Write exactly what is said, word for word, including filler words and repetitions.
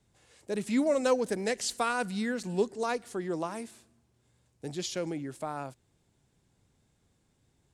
That if you want to know what the next five years look like for your life, then just show me your five